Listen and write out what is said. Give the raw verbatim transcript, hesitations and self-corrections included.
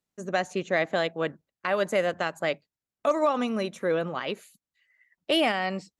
is the best teacher, I feel like would, I would say that that's like overwhelmingly true in life. And